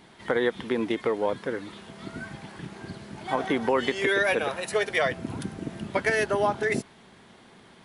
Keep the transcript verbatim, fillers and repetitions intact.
Pero you have to be in deeper water. How do you board it? You're, ano, it's going to be hard. Pag the water is